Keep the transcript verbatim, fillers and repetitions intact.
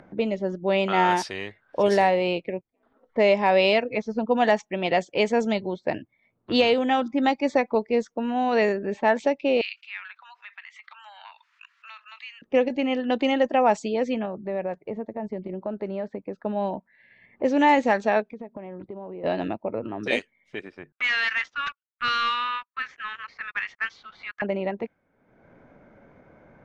Bien, esa es Ah, buena. sí, O sí, la sí. de, creo que Te deja ver. Esas son como las primeras. Esas me gustan. Y hay Ujú. una última que sacó que es como de, de salsa que, que habla como que me parece como, no, no tiene- creo que tiene, no tiene letra vacía, sino de verdad, esa canción tiene un contenido, sé que es como, es una de salsa que sacó en el último video, no me acuerdo el Sí, nombre. sí, sí, sí. Pero de resto, todo, pues no, no sé, me parece tan sucio, tan denigrante.